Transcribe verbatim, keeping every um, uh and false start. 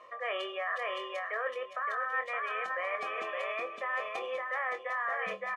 गैया गैया डोली पान रे बने चाची सजावे।